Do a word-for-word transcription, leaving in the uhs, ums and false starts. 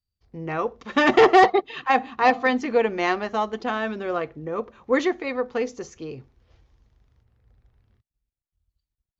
Nope. I, I have friends who go to Mammoth all the time and they're like, nope. Where's your favorite place to ski?